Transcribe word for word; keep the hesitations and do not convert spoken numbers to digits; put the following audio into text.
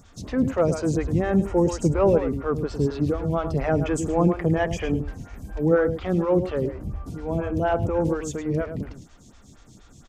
two trusses, again, for stability purposes. You don't want to have just one connection where it can rotate. You want it lapped over so you have to